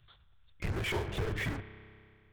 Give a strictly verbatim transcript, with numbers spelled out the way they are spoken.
in the short term.